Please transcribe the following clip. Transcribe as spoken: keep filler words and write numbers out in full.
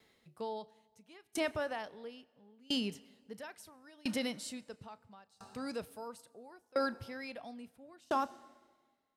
goal to give Tampa that late lead. The Ducks really didn't shoot the puck much through the first or third period, only four shots